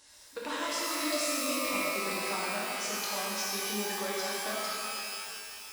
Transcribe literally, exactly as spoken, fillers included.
But perhaps you will see me comfortably, Father, said Tom, speaking with a great effort.